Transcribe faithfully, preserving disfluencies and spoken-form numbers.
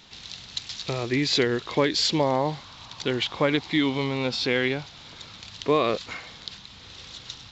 Uh, these are quite small. There's quite a few of them in this area, but